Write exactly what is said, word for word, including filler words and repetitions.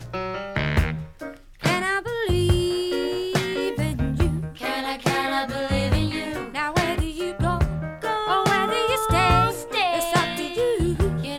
Can I believe in you? Can I, can I believe in you? Now where do you go? Go. Or where do you stay? Stay. It's up to you. You